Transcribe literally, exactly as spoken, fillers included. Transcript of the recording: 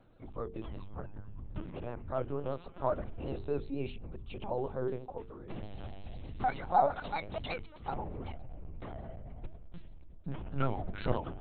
for business partner, and I'm proud to announce a product in association with Chitala Herd Incorporated. Are you all collected? Oh. No, shut up.